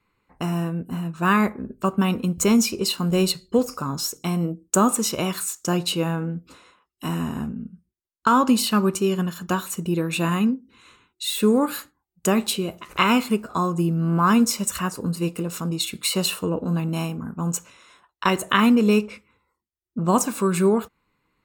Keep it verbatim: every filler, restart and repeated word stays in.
uh, uh, waar, wat mijn intentie is van deze podcast. En dat is echt dat je uh, al die saboterende gedachten die er zijn, zorg dat je eigenlijk al die mindset gaat ontwikkelen van die succesvolle ondernemer. Want uiteindelijk, wat ervoor zorgt